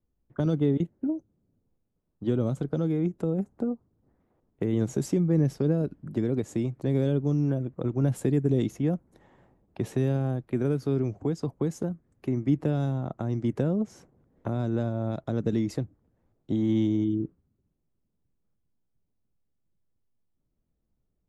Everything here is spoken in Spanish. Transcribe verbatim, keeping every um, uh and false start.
cercano que he visto, yo lo más cercano que he visto de esto, eh, y no sé si en Venezuela, yo creo que sí, tiene que haber alguna, alguna serie televisiva que sea, que trate sobre un juez o jueza que invita a invitados a la, a la televisión. Y